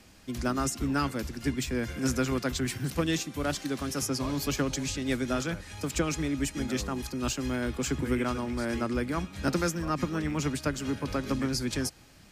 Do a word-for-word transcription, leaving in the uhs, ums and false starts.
dla nas i nawet gdyby się zdarzyło tak, żebyśmy ponieśli porażki do końca sezonu, co się oczywiście nie wydarzy, to wciąż mielibyśmy gdzieś tam w tym naszym koszyku wygraną nad Legią. Natomiast na pewno nie może być tak, żeby po tak dobrym zwycięstwie